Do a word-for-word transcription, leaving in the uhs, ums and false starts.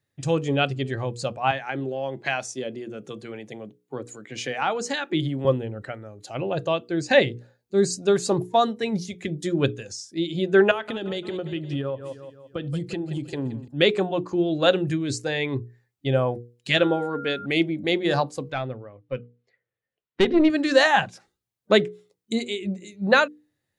I told you not to get your hopes up. I, I'm long past the idea that they'll do anything with, with Ricochet. I was happy he won the Intercontinental title. I thought there's, hey, there's there's some fun things you could do with this. He, he, they're not going to make him a big deal, but you can you can make him look cool, let him do his thing, you know, get him over a bit. Maybe maybe it helps up down the road. But they didn't even do that. Like, it, it, not